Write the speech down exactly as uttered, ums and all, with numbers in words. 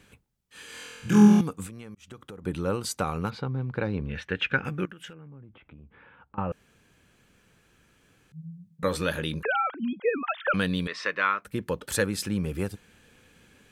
Dům, v němž doktor bydlel, stál na samém kraji městečka a byl docela maličký, ale rozlehlým kamennými sedátky pod převislými větvemi